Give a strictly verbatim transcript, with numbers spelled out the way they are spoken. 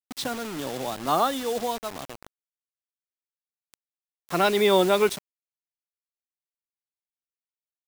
하는 여호와, 나 여호와가 말합니다. 하나님이 언약을